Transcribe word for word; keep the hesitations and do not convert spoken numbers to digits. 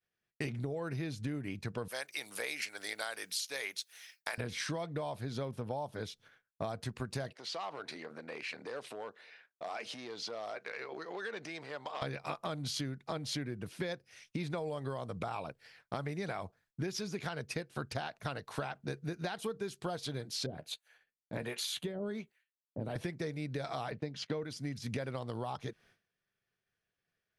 ignored his duty to prevent invasion of the United States and has shrugged off his oath of office uh, to protect the sovereignty of the nation. Therefore, uh, he is, uh, we're going to deem him un- unsuit, unsuited to fit. He's no longer on the ballot. I mean, you know, this is the kind of tit for tat kind of crap that, that that's what this precedent sets. And it's scary. And I think they need to, uh, I think SCOTUS needs to get it on the rocket.